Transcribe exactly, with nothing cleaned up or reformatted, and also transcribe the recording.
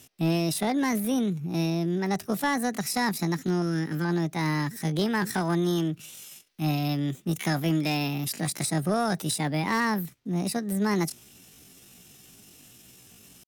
שואל מאזין, על התקופה הזאת עכשיו שאנחנו עברנו את החגים האחרונים, מתקרבים לשלושת השבועות, תשעה באב, ויש עוד זמן.